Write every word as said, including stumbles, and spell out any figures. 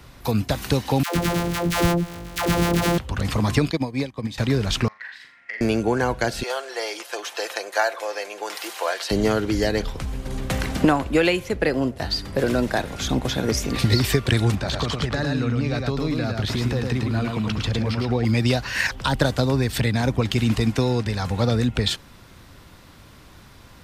contacto con... por la información que movía el comisario de las Cloacas. En ninguna ocasión le hizo usted encargo de ningún tipo al señor Villarejo. No, yo le hice preguntas, pero no encargos, son cosas distintas. Le hice preguntas. Cospedal lo niega todo y la presidenta del tribunal, como escucharemos luego, y media, ha tratado de frenar cualquier intento de la abogada del P S O E